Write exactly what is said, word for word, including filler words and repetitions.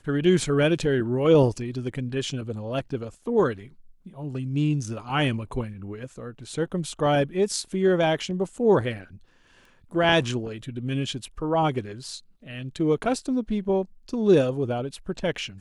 To reduce hereditary royalty to the condition of an elective authority, the only means that I am acquainted with are to circumscribe its sphere of action beforehand, gradually to diminish its prerogatives, and to accustom the people to live without its protection.